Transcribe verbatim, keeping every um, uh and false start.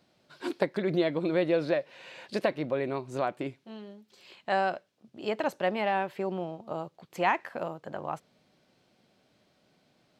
tak ľudí, ako on vedel, že, že takí boli, no, zlatí. Mm. Uh, je teraz premiéra filmu uh, Kuciak, uh, teda vlastne